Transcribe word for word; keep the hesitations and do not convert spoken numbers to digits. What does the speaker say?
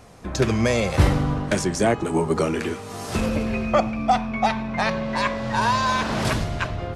to the man. That's exactly what we're gonna do.